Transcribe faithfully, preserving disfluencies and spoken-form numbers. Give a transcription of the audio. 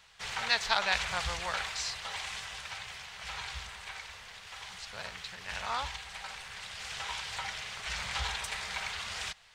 And that's how that cover works. Let's go ahead and turn that off.